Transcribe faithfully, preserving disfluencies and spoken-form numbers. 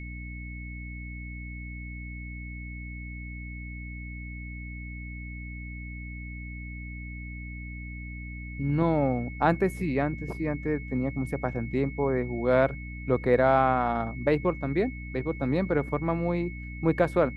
No, antes sí, antes sí, antes tenía como ese pasatiempo de jugar lo que era béisbol también, béisbol también, pero de forma muy, muy casual.